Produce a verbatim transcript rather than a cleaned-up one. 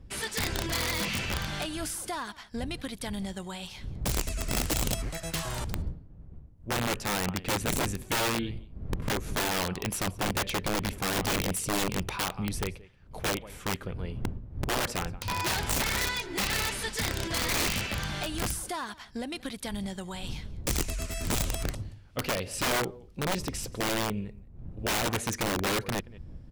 Hey, yo, stop. Let me put it down another way. One more time, because this is very profound and something that you're going to be finding and seeing in pop music quite frequently. One more time. Hey, yo, stop. Let me put it down another way. Okay, so let me just explain why this is going to work.